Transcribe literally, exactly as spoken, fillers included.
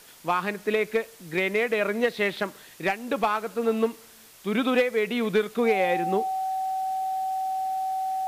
വാഹനത്തിലേക്ക് grenade എറിഞ്ഞ ശേഷം രണ്ട് ഭാഗത്തു നിന്നും തുരുതുരെ വെടിയുതിർക്കുകയായിരുന്നു.